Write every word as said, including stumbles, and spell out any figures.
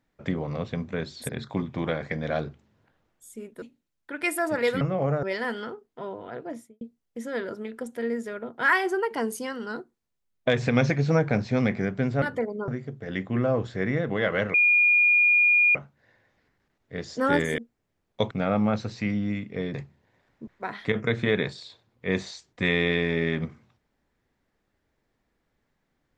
activo, ¿no? Siempre es, es cultura general. Sí, to- creo que está Qué saliendo chido. una No, ahora, novela, ¿no? O algo así. Eso de los mil costales de oro. Ah, es una canción, ¿no? eh, se me hace que es una canción, me quedé Una pensando, telenovela. dije película o serie, voy a verla. No, Este, sí, ok, nada más así, eh, va. ¿qué prefieres? Este,